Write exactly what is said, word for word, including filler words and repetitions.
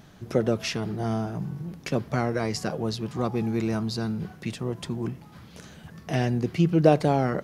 Production, um, Club Paradise, that was with Robin Williams and Peter O'Toole. And the people that are